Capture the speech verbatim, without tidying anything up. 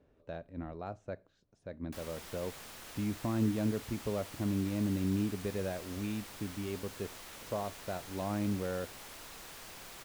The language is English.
that in our last sec segment of our show. Do you find younger people are coming in and they need a bit of that weed to be able to cross that line where